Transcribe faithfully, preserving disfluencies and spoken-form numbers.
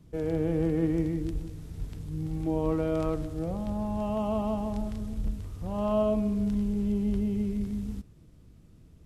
Molerá